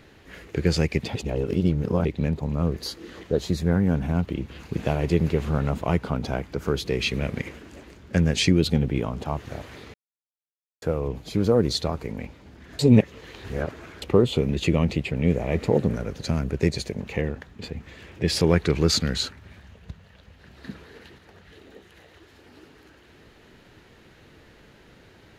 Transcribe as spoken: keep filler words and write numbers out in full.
because I could tell you, Lady like mental notes that she's very unhappy with that I didn't give her enough eye contact the first day she met me, and that she was going to be on top of that. So she was already stalking me. Yeah, this person, the Qigong teacher, knew that. I told them that at the time, but they just didn't care. You see, they're selective listeners.